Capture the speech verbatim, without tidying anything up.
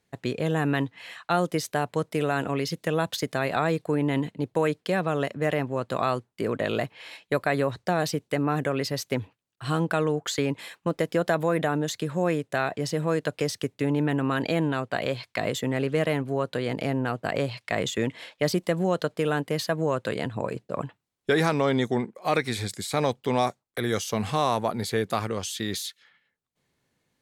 läpi elämän, altistaa potilaan, oli sitten lapsi tai aikuinen, niin poikkeavalle verenvuotoalttiudelle, joka johtaa sitten mahdollisesti hankaluuksiin, mutta et jota voidaan myöskin hoitaa ja se hoito keskittyy nimenomaan ennaltaehkäisyyn eli verenvuotojen ennaltaehkäisyyn ja sitten vuototilanteessa vuotojen hoitoon. Ja ihan noin niin kuin arkisesti sanottuna, eli jos on haava, niin se ei tahdo siis